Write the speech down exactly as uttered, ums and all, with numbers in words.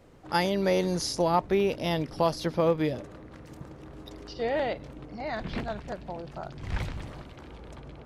Iron Maiden, Sloppy, and Claustrophobia. Shit. Hey, I actually got a pit. Holy fuck.